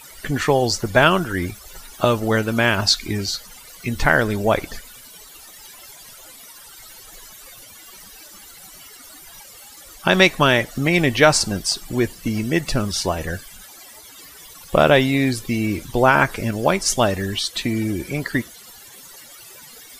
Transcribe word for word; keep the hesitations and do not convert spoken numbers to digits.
controls the boundary of where the mask is entirely white. I make my main adjustments with the midtone slider, but I use the black and white sliders to increase